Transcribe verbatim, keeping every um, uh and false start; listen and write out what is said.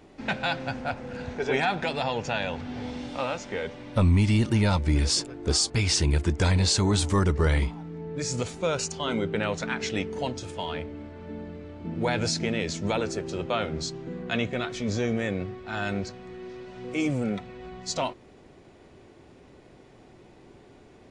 We have got the whole tail. Oh, that's good. Immediately obvious, the spacing of the dinosaur's vertebrae. This is the first time we've been able to actually quantify where the skin is relative to the bones. And you can actually zoom in and even start